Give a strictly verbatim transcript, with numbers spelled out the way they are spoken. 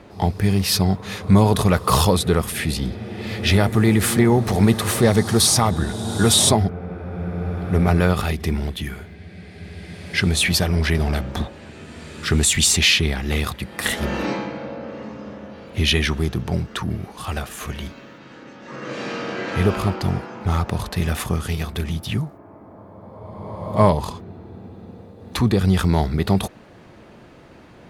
en périssant, mordre la crosse de leurs fusils. J'ai appelé les fléaux pour m'étouffer avec le sable, le sang. Le malheur a été mon Dieu. Je me suis allongé dans la boue. Je me suis séché à l'air du crime. Et j'ai joué de bons tours à la folie. Et le printemps m'a apporté l'affreux rire de l'idiot. Or, tout dernièrement, m'étant trouvé